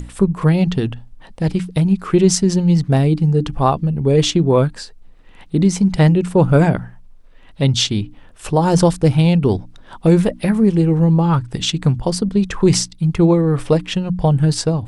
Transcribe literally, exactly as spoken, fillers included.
for granted that if any criticism is made in the department where she works, it is intended for her, and she flies off the handle over every little remark that she can possibly twist into a reflection upon herself.